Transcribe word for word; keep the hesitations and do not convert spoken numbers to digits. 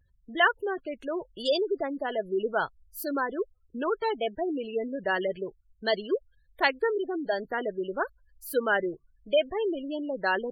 Black మార్కెట్లో ఏనుగు దంతాల విలువ సుమారు నూట డెబ్బై మిలియన్లు డాలర్లు మరియు ఖడ్గమృగం దంతాల విలువ సుమారు డెబ్బై మిలియన్ల డాలర్లు.